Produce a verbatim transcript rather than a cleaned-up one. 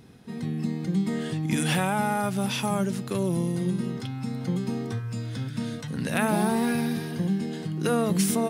You have a heart of gold, and I look for